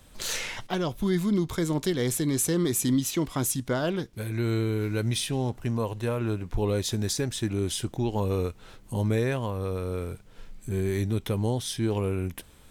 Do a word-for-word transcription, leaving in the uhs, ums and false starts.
Alors, pouvez-vous nous présenter la S N S M et ses missions principales ? le, La mission primordiale pour la S N S M, c'est le secours euh, en mer, euh, et notamment sur le,